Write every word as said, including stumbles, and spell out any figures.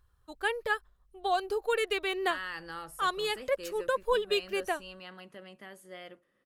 দোকানটা বন্ধ করে দেবেন না। আমি একটা ছোট ফুল বিক্রেতা।